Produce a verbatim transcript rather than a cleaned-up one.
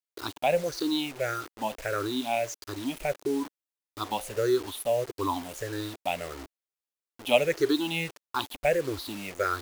اکبر محسنی و با ترانه‌ای از کریم فتور و با صدای استاد غلام حسین بنان. جالبه که بدونید اکبر محسنی و